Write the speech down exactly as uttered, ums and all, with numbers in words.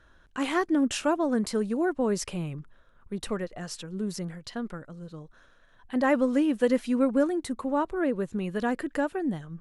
"I had no trouble until your boys came," retorted Esther, losing her temper a little, "and I believe that if you were willing to cooperate with me that I could govern them."